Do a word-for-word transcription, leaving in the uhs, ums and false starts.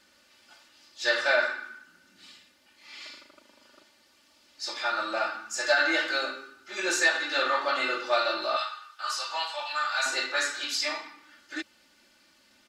Cheikh, subhanallah, c'est-à-dire que plus le serviteur reconnaît le droit d'Allah en se conformant à ses prescriptions,